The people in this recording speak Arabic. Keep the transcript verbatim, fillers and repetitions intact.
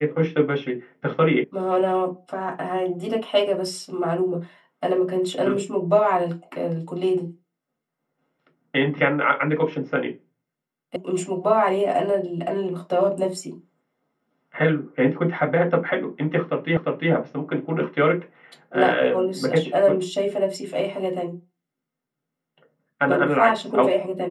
يخش طب بشري، تختاري ايه؟ ما هو انا هدي لك حاجه بس معلومه. انا ما كانش انا مم. مش مجبره على الك- الكليه دي. يعني انت عن... عندك اوبشن ثانيه. مش مجبره عليها، انا اللي انا اللي مختارها بنفسي. حلو، يعني انت كنت حباها، طب حلو، انت اخترتيها اخترتيها بس ممكن يكون اختيارك لا آه ما خالص، عشان كانش انا م- مش شايفه نفسي في اي حاجه تانية. ما انا انا ينفعش العكس، اكون في او اي حاجه تانية.